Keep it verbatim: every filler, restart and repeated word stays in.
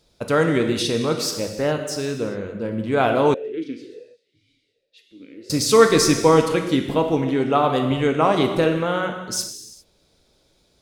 pattern où il y a des schémas qui se répètent, tu sais, d'un, d'un milieu à l'autre. C'est sûr que c'est pas un truc qui est propre au milieu de l'art, mais le milieu de l'art, il est tellement